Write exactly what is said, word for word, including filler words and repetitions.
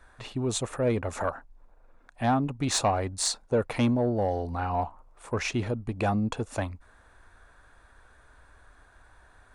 He was afraid of her. And besides, there came a lull now, for she had begun to think.